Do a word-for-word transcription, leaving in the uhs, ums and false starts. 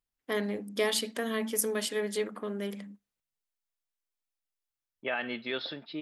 Yani gerçekten herkesin başarabileceği bir konu değil. Yani diyorsun ki